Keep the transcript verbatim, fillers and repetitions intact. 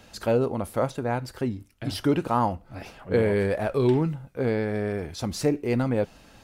skrevet under første verdenskrig ja. i skyttegraven øh, af Owen, øh, som selv ender med at